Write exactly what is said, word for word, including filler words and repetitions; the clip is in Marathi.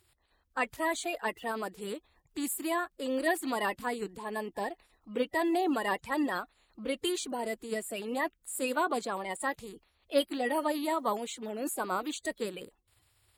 अठराशे अठरा मध्ये तिसऱ्या इंग्रज मराठा युद्धानंतर ब्रिटनने मराठ्यांना ब्रिटिश भारतीय सैन्यात सेवा बजावण्यासाठी एक लढवय्या वंश म्हणून समाविष्ट केले.